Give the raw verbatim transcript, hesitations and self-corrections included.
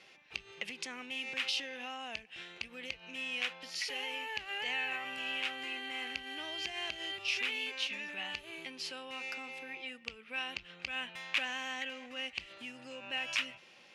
Every time he breaks your heart, you would hit me up and say that I'm the only man who knows how to treat you right. And so I comfort you, but right, right, right away you go back to